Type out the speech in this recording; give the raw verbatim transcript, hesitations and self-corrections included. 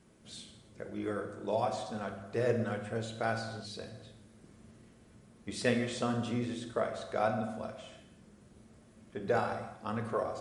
that we are lost and are dead in our trespasses and sins. You sent your Son, Jesus Christ, God in the flesh, to die on the cross